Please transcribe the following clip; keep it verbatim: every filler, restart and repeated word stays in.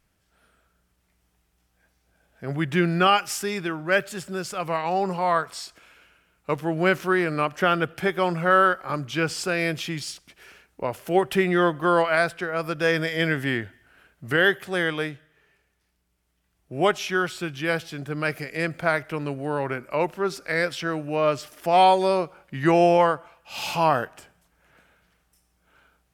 And we do not see the wretchedness of our own hearts. Oprah Winfrey, and I'm trying to pick on her, I'm just saying she's, well, a fourteen-year-old girl asked her the other day in an interview, very clearly, what's your suggestion to make an impact on the world? And Oprah's answer was, follow your heart.